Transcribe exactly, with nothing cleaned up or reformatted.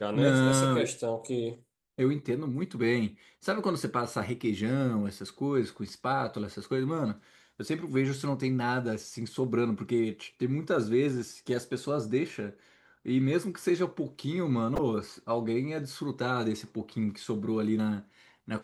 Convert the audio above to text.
Já não é essa Não, questão que. eu entendo muito bem. Sabe quando você passa requeijão, essas coisas, com espátula, essas coisas, mano? Eu sempre vejo se não tem nada assim sobrando, porque t- tem muitas vezes que as pessoas deixam, e mesmo que seja pouquinho, mano, ô, alguém ia desfrutar desse pouquinho que sobrou ali na, na